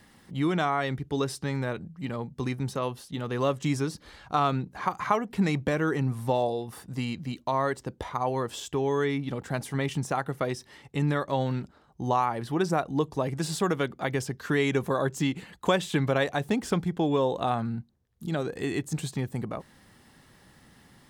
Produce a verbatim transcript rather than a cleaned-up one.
you and I and people listening that, you know, believe themselves, you know, they love Jesus, um, how how can they better involve the the art, the power of story, you know, transformation, sacrifice in their own lives? What does that look like? This is sort of a, I guess, a creative or artsy question, but I, I think some people will, um, you know, it, it's interesting to think about.